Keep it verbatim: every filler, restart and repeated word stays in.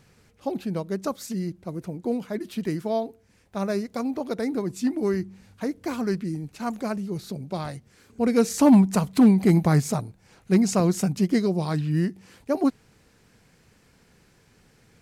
康泉堂嘅執事同埋同工喺呢處地方，但係更多嘅弟兄同埋姊妹喺家裏邊參加呢個崇拜，我哋嘅心集中敬拜神，領受神自己嘅話語，有冇？